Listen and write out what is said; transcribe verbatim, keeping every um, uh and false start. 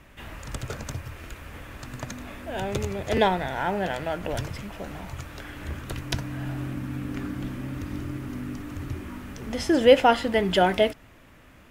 Um, no, no, I'm gonna not do anything for now. This is way faster than Jortex.